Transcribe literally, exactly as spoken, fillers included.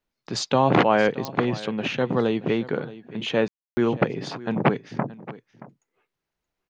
The Starfire is based on the Chevrolet Vega and shares wheelbase and width.